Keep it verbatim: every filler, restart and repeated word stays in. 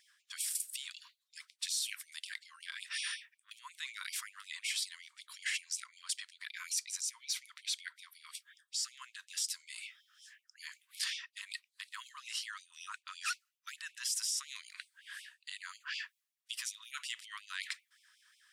the feel, like just you know, from the get-go, really. The one thing that I find really interesting about the questions that most people get asked is it's always from the perspective of someone did this to me, right? And I don't really hear a lot of I did this to someone, you know, because a lot of people are like,